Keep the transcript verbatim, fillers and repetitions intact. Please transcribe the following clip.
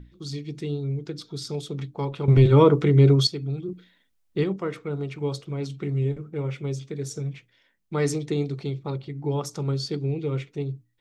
Inclusive, tem muita discussão sobre qual que é o melhor, o primeiro ou o segundo. Eu, particularmente, gosto mais do primeiro, eu acho mais interessante. Mas entendo quem fala que gosta mais do segundo, eu acho que tem